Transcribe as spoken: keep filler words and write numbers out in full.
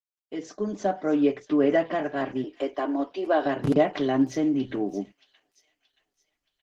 Hezkuntza proiektu erakargarri eta motibagarriak lantzen ditugu.